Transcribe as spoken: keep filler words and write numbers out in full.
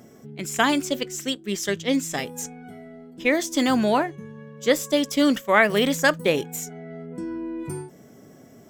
and scientific sleep research insights. Curious to know more? Just stay tuned for our latest updates.